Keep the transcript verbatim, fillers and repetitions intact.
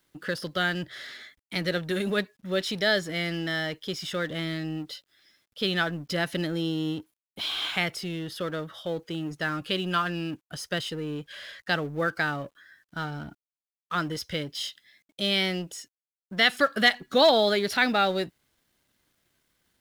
Crystal Dunn ended up doing what what she does, and uh, Casey Short and Katie Naughton definitely had to sort of hold things down. Katie Naughton especially got a workout uh, on this pitch, and that for that goal that you're talking about with